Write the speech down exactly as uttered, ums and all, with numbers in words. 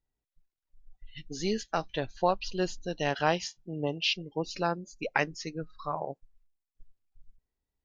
Sie ist auf der Forbes-Liste der reichsten Menschen Russlands die einzige Frau.